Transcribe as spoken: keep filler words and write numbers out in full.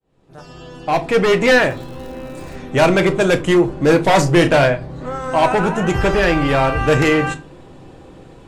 आपके बेटियां हैं यार, मैं कितना लकी हूं, मेरे पास बेटा है। आपको कितनी दिक्कतें आएंगी यार, दहेज